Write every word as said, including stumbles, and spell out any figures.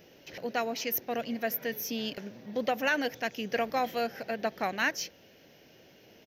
Udało się sporo inwestycji budowlanych, takich drogowych dokonać.